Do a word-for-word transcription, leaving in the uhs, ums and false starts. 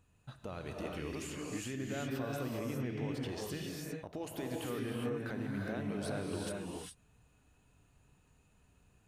davet ediyoruz. yüz elliden fazla yayın ve podcast'i Aposto editörlerinin kaleminden özel dost.